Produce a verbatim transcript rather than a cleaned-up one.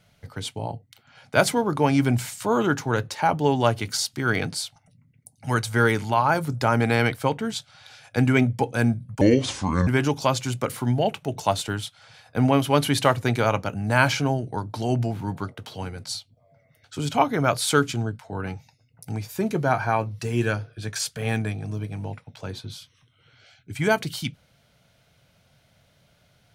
Chris Wall. That's where we're going even further toward a Tableau-like experience, where it's very live with dynamic filters and doing bo and both for individual clusters, but for multiple clusters. And once, once we start to think about, about national or global rubric deployments. So we're talking about search and reporting, and we think about how data is expanding and living in multiple places. If you have to keep